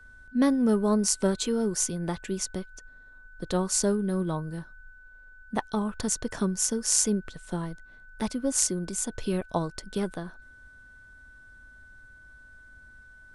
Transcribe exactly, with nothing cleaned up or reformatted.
Men were once virtuose in that respect, but are so no longer. The art has become so simplified that it will soon disappear altogether.